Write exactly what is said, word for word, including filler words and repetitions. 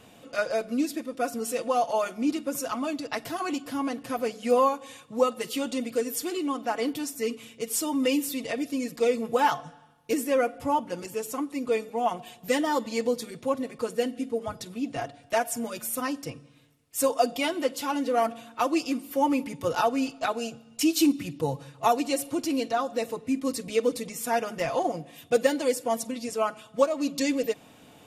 A, a newspaper person will say, well, or a media person, I'm going to, I can't really come and cover your work that you're doing because it's really not that interesting. It's so mainstream, everything is going well. Is there a problem? Is there something going wrong? Then I'll be able to report on it because then people want to read that. That's more exciting. So again, the challenge around, are we informing people? Are we, are we teaching people? Are we just putting it out there for people to be able to decide on their own? But then the responsibility is around, what are we doing with it?